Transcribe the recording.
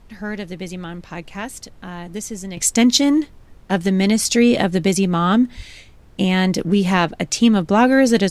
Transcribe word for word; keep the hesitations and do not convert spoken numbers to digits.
heard of the Busy Mom podcast. Uh, this is an extension of the ministry of the Busy Mom. And we have a team of bloggers that is